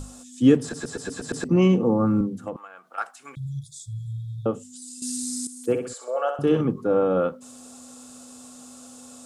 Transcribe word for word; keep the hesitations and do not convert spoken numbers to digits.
Sydney und habe mein Praktikum auf sechs Monate mit der